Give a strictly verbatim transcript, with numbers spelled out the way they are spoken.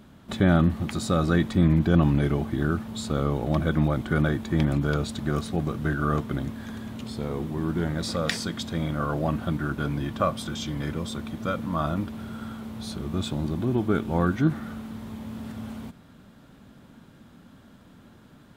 ten. It's a size eighteen denim needle here, so I went ahead and went to an eighteen in this to give us a little bit bigger opening. So we were doing a size sixteen or a one hundred in the top stitching needle, so keep that in mind. So this one's a little bit larger.